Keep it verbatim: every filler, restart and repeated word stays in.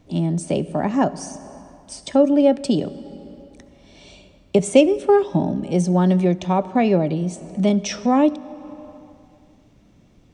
and save for a house. It's totally up to you. If saving for a home is one of your top priorities, then try